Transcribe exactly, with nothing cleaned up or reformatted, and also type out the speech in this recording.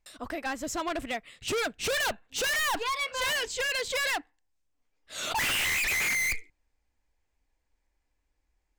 Okay, guys, there's someone over there. Shoot him! Shoot him! Shoot him! Get him! Shoot him! Shoot him! Shoot him!